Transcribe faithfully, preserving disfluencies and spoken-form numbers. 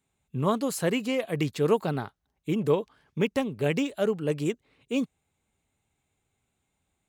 ᱱᱚᱶᱟ ᱫᱚ ᱥᱟᱹᱨᱤᱜᱮ ᱟᱹᱰᱤ ᱪᱚᱨᱚᱠ ᱟᱱᱟᱜ ! ᱤᱧ ᱫᱚ ᱢᱤᱫᱴᱟᱝ ᱜᱟᱹᱰᱤ ᱟᱹᱨᱩᱵ ᱞᱟᱹᱜᱤᱫ ᱤᱧ